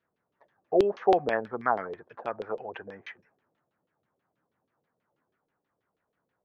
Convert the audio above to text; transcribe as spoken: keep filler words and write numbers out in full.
All four men were married at the time of her ordination.